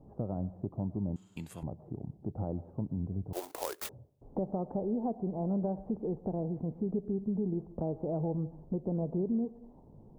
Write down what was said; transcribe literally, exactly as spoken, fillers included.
Vereins für Konsumenteninformation, geteilt von Ingrid Rundholt. Der V K I hat in einundachtzig österreichischen Skigebieten die Liftpreise erhoben, mit dem Ergebnis,